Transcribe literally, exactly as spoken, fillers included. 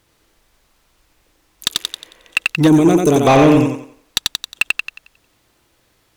Nyamana trabalhon.